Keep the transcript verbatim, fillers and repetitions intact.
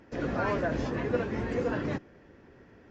Oh, that shit. You're gonna be, you're gonna be